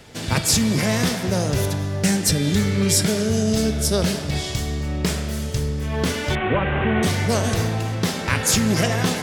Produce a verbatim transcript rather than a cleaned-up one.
To have loved and to lose her touch. What could I to have